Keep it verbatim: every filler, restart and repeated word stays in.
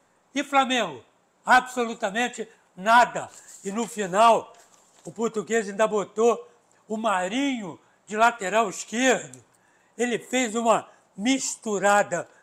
E Flamengo? Absolutamente nada. E no final, o Português ainda botou o Marinho de lateral esquerdo. Ele fez uma misturada